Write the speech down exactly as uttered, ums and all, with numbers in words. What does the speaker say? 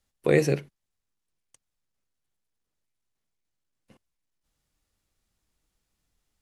Puede ser.